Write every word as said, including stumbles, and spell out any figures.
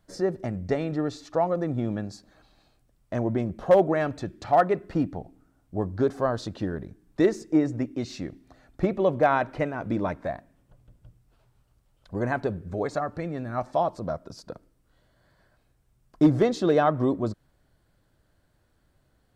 and dangerous, stronger than humans, and we're being programmed to target people. We're good for our security. This is the issue. People of God cannot be like that. We're going to have to voice our opinion and our thoughts about this stuff. Eventually, our group was